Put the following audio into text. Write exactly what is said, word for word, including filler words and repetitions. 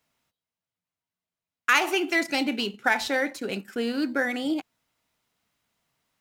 I think there's going to be pressure to include Bernie